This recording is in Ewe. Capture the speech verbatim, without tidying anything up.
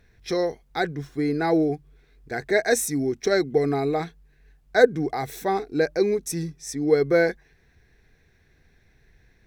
tsɔ aɖu ƒee na wo, gake esi wòtsɔe gbɔna la, eɖu afã le eŋuti si wɔe be